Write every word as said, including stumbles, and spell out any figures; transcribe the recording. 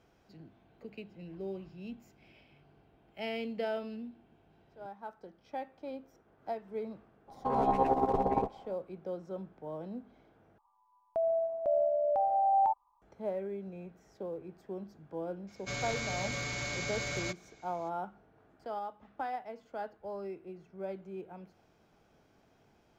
to cook it in low heat. And um so I have to check it every two minutes to make sure it doesn't burn, stirring it so it won't burn. So right now this is our so our papaya extract oil is ready. I'm